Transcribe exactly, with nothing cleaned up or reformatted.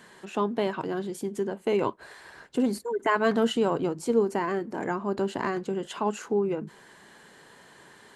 双倍好像是薪资的费用，就是你所有加班都是有有记录在案的，然后都是按就是超出原